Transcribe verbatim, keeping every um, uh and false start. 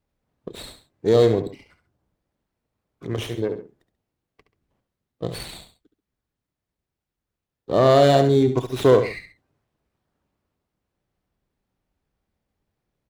بس اي اي موديل، ماشين ليرنينج. بس آه يعني باختصار.